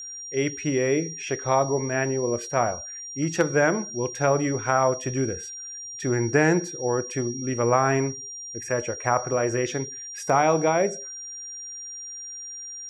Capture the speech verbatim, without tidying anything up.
A P A Chicago Manual of Style. Each of them will tell you how to do this. To indent or to leave a line, et cetera. Capitalization. Style guides